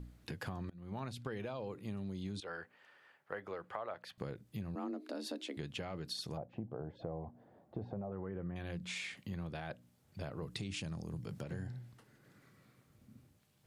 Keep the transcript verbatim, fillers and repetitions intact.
to come, and we want to spray it out, you know, we use our regular products, but, you know, Roundup does such a good job. It's a lot cheaper. So just another way to manage, you know, that, that rotation a little bit better.